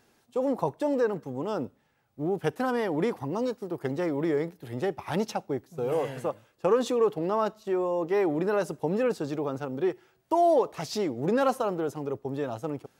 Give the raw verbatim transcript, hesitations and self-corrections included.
조금 걱정되는 부분은 베트남에 우리 관광객들도 굉장히 우리 여행객도 굉장히 많이 찾고 있어요. 네. 그래서 저런 식으로 동남아 지역에 우리나라에서 범죄를 저지르고 간 사람들이 또 다시 우리나라 사람들을 상대로 범죄에 나서는 경우